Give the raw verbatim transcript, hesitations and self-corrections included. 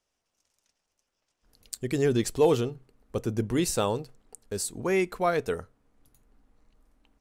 You can hear the explosion, but the debris sound is way quieter.